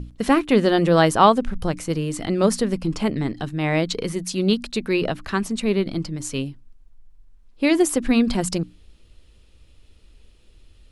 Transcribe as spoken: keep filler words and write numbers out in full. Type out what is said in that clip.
The factor that underlies all the perplexities and most of the contentment of marriage is its unique degree of concentrated intimacy. Here the supreme testing